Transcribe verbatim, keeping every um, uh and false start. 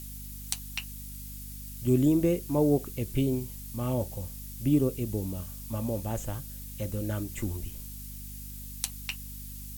Jolimbe mawuok e piny maoko biro e boma ma Mombasa e dho nam chumbi.